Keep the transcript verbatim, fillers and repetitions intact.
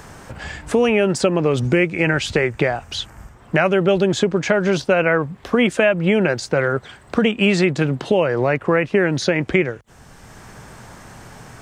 filling in some of those big interstate gaps. Now they're building superchargers that are prefab units that are pretty easy to deploy, like right here in Saint Peter.